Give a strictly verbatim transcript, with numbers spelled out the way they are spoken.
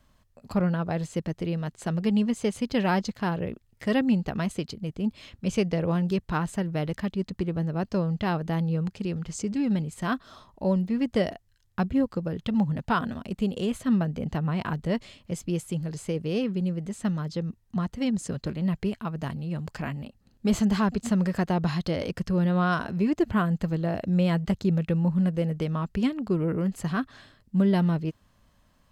කොරෝනාවෛරසය පැතිරීමත් සමග නිවසේ සිට රාජකාරී කරමින් තමයි සිටින්නේ. ඉතින් මෙසේ දරුවන්ගේ පාසල් වැඩ කටයුතු පිළිබඳවත් ඔවුන්ට අවධානය යොමු කිරීමට සිදුවීම නිසා ඔවුන් විවිධ අභියෝගවලට මුහුණ පානවා. ඉතින් ඒ සම්බන්ධයෙන් තමයි අද එස් බී එස් සිංහල සේවයේ විනිවිද සමාජ මත විමසුම තුළින් අපි අවධානය යොමු කරන්නේ. මේ සඳහා අපිත් සමග කතා බහට එකතු වනවා විවිධ ප්‍රාන්තවල මේ අත්දැකීමට මුහුණ දෙන දෙමාපියන්, ගුරුවරුන් සහ මුල්ලමවිත්